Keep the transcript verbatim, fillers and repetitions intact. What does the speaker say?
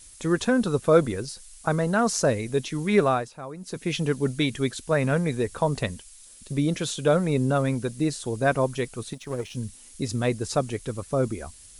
To return to the phobias, I may now say that you realize how insufficient it would be to explain only their content, to be interested only in knowing that this or that object or situation is made the subject of a phobia.